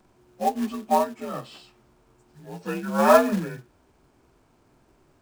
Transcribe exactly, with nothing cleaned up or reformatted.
Welcome to the podcast. Well, thank you for having me.